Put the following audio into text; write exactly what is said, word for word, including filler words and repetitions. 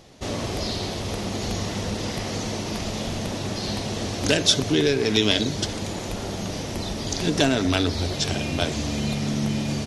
That superior element you cannot manufacture by